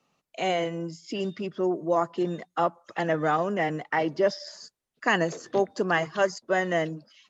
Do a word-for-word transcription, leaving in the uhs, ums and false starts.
and seeing people walking up and around. And I just kind of spoke to my husband, and